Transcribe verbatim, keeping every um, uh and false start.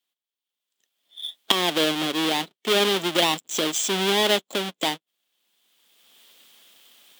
Ave Maria, piena di grazia, il Signore è con te.